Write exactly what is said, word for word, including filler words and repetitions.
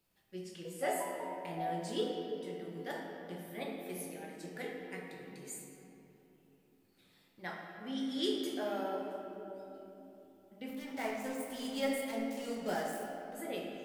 which gives us energy to do the different physiological activities. Now, we eat uh, different types of cereals and tubers, isn't it?